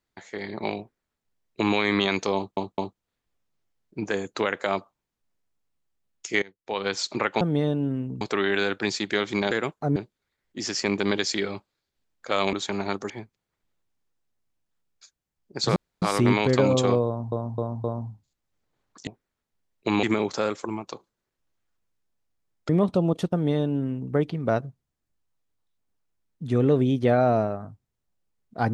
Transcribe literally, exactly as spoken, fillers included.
o un movimiento de tuerca que podés También, reconstruir del principio al final, pero a mí, y se siente merecido cada una de las soluciones del personaje. Eso es algo que sí, me gusta mucho pero un- y me gusta del formato. a mí me gustó mucho también Breaking Bad. Yo lo vi ya